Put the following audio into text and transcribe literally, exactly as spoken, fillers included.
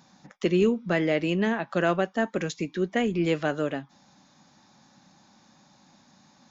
Actriu, ballarina, acròbata, prostituta i llevadora.